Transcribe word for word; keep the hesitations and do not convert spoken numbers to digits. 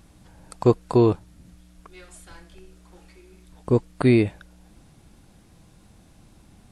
Cuckoo. Meu sangue, cocu. Cocu.